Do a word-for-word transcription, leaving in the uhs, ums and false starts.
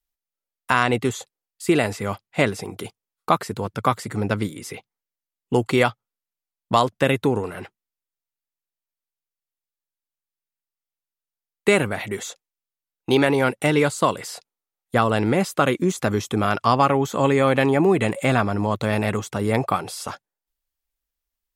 Äänitys Silensio Helsinki kaksituhattakaksikymmentäviisi. Lukija Valtteri Turunen. Tervehdys. Nimeni on Elios Solis ja olen mestari ystävystymään avaruusolioiden ja muiden elämänmuotojen edustajien kanssa.